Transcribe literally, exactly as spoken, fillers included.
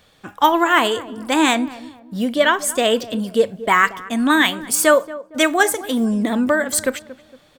All right, then you get off stage and you get back in line. So there wasn't a number of scripture